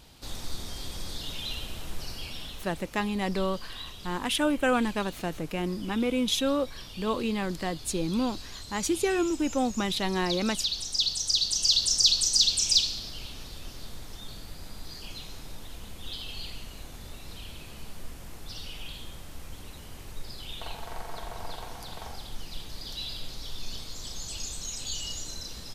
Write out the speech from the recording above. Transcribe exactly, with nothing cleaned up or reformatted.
Fatakan ina do ashawi karwana kapat fatakan mamerin show lo ina da jemu asijaro mu kuipong mansanga yamachi